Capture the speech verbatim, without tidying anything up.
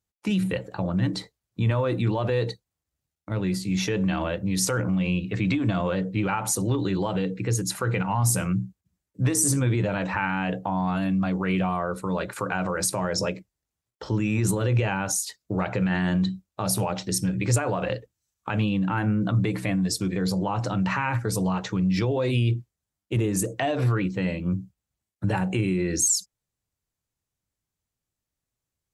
the Fifth Element. You know it, you love it, or at least you should know it. And you certainly, if you do know it, you absolutely love it because it's freaking awesome. This is a movie that I've had on my radar for like forever, as far as like, please let a guest recommend us watch this movie because I love it. I mean, I'm a big fan of this movie. There's a lot to unpack. There's a lot to enjoy. It is everything that is